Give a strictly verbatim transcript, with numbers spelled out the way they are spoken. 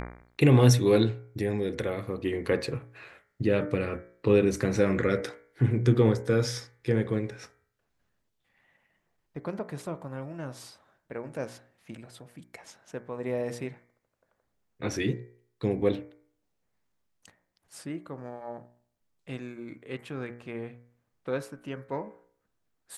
Aquí nomás igual, llegando del trabajo aquí en Cacho, ya para poder descansar un rato. ¿Tú cómo estás? ¿Qué me cuentas? Te cuento que he estado con algunas preguntas filosóficas, se podría decir. ¿Ah, sí? ¿Cómo cuál? Sí, como el hecho de que todo este tiempo